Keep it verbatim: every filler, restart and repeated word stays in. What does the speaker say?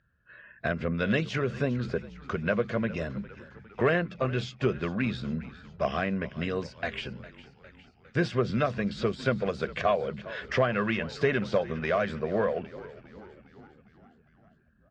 And from the nature of things that could never come again, Grant understood the reason behind McNeil's action. This was nothing so simple as a coward trying to reinstate himself in the eyes of the world.